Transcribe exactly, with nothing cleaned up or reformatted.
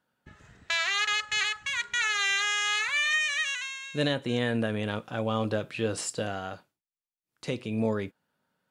Then at the end, I mean, I, I wound up just uh, taking more